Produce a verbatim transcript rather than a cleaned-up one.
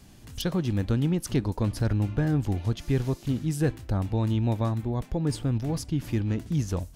Przechodzimy do niemieckiego koncernu B M W, choć pierwotnie Isetta, bo o niej mowa, była pomysłem włoskiej firmy Iso.